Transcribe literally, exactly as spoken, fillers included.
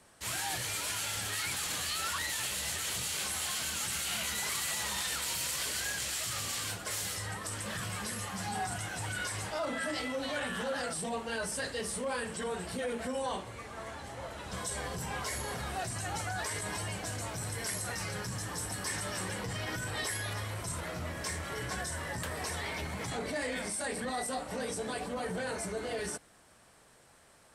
Okay, we're ready for the next one now. Set this round, join the queue, come on. Okay, you can stabilise up please and make your way round to the nearest